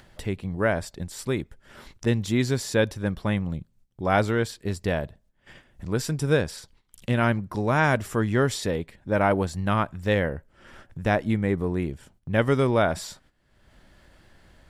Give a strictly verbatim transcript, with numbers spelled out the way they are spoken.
taking rest in sleep. Then Jesus said to them plainly, Lazarus is dead. And listen to this. And I'm glad for your sake that I was not there, that you may believe. Nevertheless,